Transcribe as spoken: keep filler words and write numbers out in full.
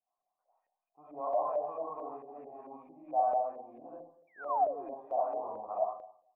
Studiò presso l'Università di Wien e all'Università di Londra.